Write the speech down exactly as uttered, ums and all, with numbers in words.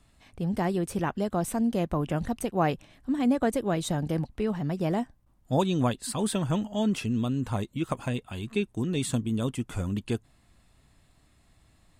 點解要設立呢一個新嘅部長級職位？咁喺呢個職位上嘅目標係乜嘢呢？我認為首相響安全問題以及係危機管理上邊有住強烈嘅